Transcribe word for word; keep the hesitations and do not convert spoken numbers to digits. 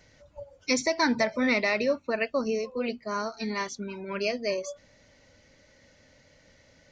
Este cantar funerario fue recogido y publicado en las memorias de esta.